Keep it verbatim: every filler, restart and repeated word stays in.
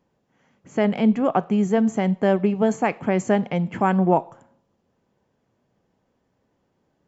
Saint Andrew Autism Centre Riverside Crescent and Chuan Walk